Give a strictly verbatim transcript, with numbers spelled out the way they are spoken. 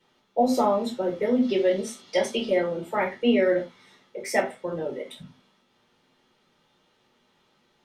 All songs by Billy Gibbons, Dusty Hill, and Frank Beard, except where noted.